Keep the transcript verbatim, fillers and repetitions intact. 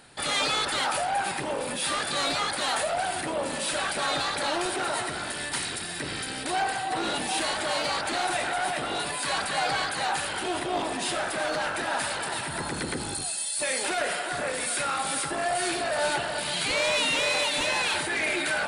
Boom shakalaka, boom shakalaka, boom shakalaka, boom shakalaka, boom shakalaka. Stay, stay, stay, stay, stay, yeah, yeah, yeah, yeah.